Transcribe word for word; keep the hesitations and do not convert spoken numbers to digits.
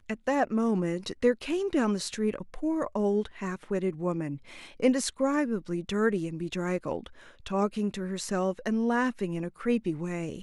At that moment, there came down the street a poor old half-witted woman, indescribably dirty and bedraggled, talking to herself and laughing in a creepy way.